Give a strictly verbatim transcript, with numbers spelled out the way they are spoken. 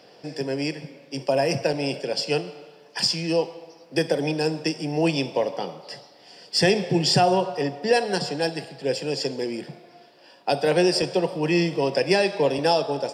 Memir, y para esta administración ha sido determinante y muy importante. Se ha impulsado el Plan Nacional de Escrituración del CENMEVIR a través del sector jurídico notarial coordinado con otras